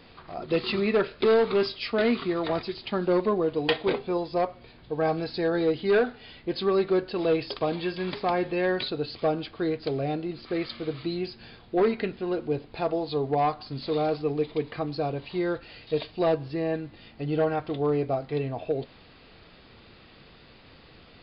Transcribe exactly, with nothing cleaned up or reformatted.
uh, that you either fill this tray here once it's turned over where the liquid fills up around this area here. It's really good to lay sponges inside there so the sponge creates a landing space for the bees, or you can fill it with pebbles or rocks, and so as the liquid comes out of here it floods in and you don't have to worry about getting a hole.